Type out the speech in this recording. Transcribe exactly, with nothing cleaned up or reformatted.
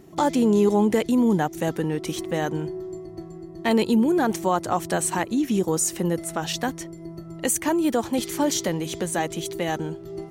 Ordinierung der Immunabwehr benötigt werden. Eine Immunantwort auf das H I-Virus findet zwar statt, es kann jedoch nicht vollständig beseitigt werden.